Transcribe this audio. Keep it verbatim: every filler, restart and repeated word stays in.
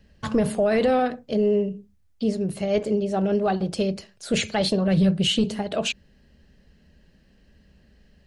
Macht mir Freude, in diesem Feld, in dieser Non-Dualität zu sprechen oder hier geschieht halt auch